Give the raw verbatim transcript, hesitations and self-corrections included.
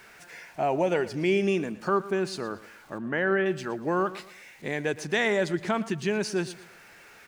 uh, whether it's meaning and purpose or, or marriage or work. And uh, today, as we come to Genesis